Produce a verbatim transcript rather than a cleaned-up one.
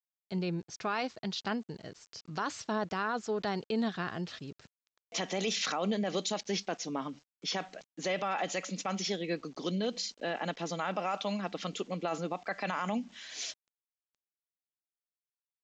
in dem Strive entstanden ist. Was war da so dein innerer Antrieb? Tatsächlich Frauen in der Wirtschaft sichtbar zu machen. Ich habe selber als sechsundzwanzigjährige gegründet, äh, eine Personalberatung, hatte von Tuten und Blasen überhaupt gar keine Ahnung.